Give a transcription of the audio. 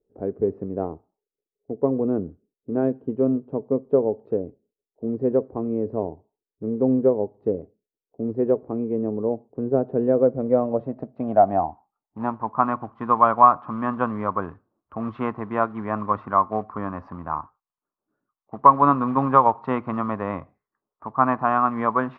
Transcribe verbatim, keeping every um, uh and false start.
발표했습니다. 국방부는 이날 기존 적극적 억제, 공세적 방위에서 능동적 억제, 공세적 방위 개념으로 군사 전략을 변경한 것이 특징이라며 이는 북한의 국지도발과 전면전 위협을 동시에 대비하기 위한 것이라고 부연했습니다. 국방부는 능동적 억제의 개념에 대해 북한의 다양한 위협을